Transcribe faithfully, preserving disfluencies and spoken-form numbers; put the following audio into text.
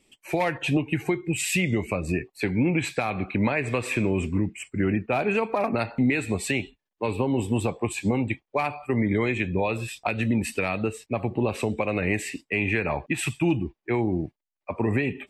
forte no que foi possível fazer. O segundo estado que mais vacinou os grupos prioritários é o Paraná. E mesmo assim, nós vamos nos aproximando de quatro milhões de doses administradas na população paranaense em geral. Isso tudo, eu aproveito